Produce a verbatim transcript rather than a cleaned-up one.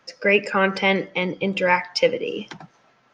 great content and interactivity.